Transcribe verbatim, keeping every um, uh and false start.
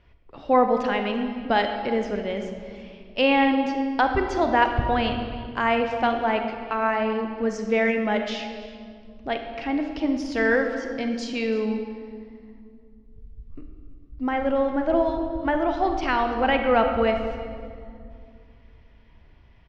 horrible timing, but it is what it is. And up until that point, I felt like I was very much like kind of conserved into my little my little my little hometown, what I grew up with.